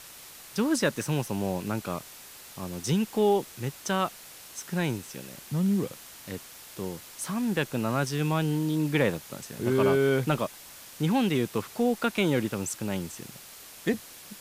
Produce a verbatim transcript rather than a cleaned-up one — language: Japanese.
ジョージアってそもそもなんかあの人口めっちゃ少ないんですよね。何人ぐらい？えっとさんびゃくななじゅうまんにんぐらいだったんですよ。だからなんか日本でいうと福岡県より多分少ないんですよね。え